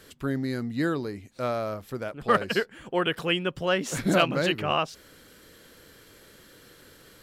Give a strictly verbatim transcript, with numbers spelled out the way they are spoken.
premium yearly uh, for that place. or, or to clean the place. That's yeah, how much maybe. It costs.